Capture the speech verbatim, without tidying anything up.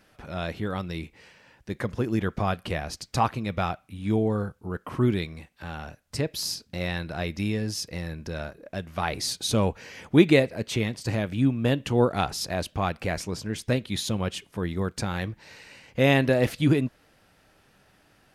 uh, here on the the Complete Leader podcast, talking about your recruiting uh, tips and ideas and uh, advice. So we get a chance to have you mentor us as podcast listeners. Thank you so much for your time. And uh, if you